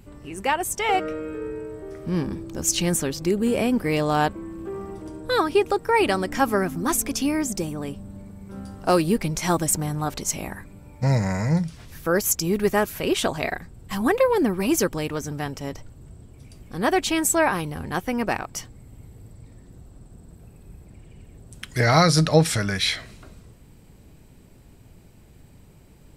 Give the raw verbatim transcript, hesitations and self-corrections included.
He's got a stick. Hmm, those chancellors do be angry a lot. Oh, he'd look great on the cover of Musketeers Daily. Oh, you can tell this man loved his hair. Mm. First dude without facial hair. I wonder when the razor blade was invented. Another chancellor I know nothing about. Ja, sind auffällig.